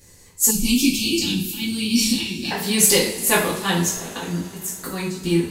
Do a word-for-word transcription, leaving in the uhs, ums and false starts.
So thank you, Kate. I'm finally, I've used it several times, but I'm, it's going to be